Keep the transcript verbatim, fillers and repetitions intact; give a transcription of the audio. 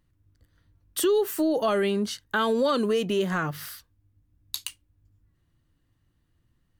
two full orange and one wey dey half.